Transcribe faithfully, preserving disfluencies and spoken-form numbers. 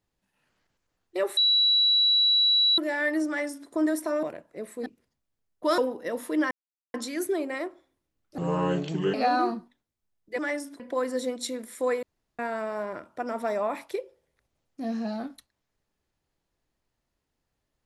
Eu fui em lugares, mas quando eu estava fora. Eu fui. Quando eu fui na Disney, né? Ai, que legal. Legal. Mas depois a gente foi para Nova York. Aham.